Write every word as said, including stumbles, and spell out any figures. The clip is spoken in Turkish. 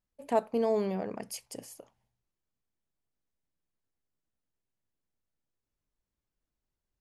tatmin olmuyorum açıkçası.